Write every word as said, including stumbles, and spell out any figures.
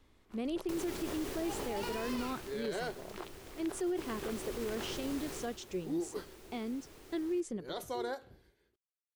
Many things are taking place there that are not reasonable. And so it happens that we are ashamed of such dreams. And unreasonable. Yeah, I saw that.